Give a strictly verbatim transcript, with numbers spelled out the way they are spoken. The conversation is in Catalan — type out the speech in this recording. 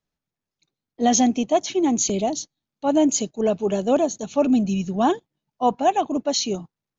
Les entitats financeres poden ser col·laboradores de forma individual o per agrupació.